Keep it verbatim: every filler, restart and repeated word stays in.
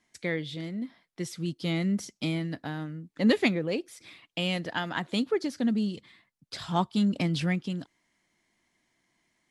excursion this weekend in um in the Finger Lakes, and um I think we're just going to be talking and drinking